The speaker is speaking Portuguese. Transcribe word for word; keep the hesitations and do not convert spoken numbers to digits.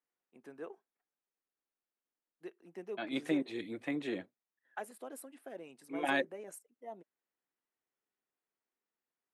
Entendeu? De, entendeu? Ah, entendi, dizer? entendi. As histórias são diferentes, mas, mas... a ideia sempre é a mesma.